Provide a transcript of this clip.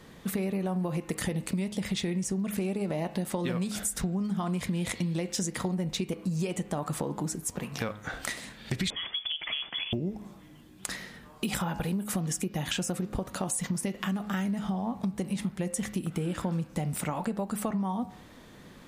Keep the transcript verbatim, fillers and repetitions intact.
Ferien lang, die hätten können gemütliche, schöne Sommerferien werden, voller ja. Nichtstun, habe ich mich in letzter Sekunde entschieden, jeden Tag eine Folge rauszubringen. Ja. Wie bist du? Ich habe aber immer gefunden, es gibt eigentlich schon so viele Podcasts, ich muss nicht auch noch einen haben. Und dann ist mir plötzlich die Idee gekommen mit dem Fragebogenformat.